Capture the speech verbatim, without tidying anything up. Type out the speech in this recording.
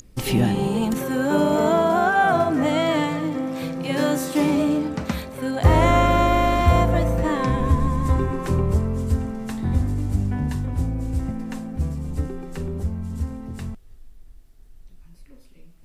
führen.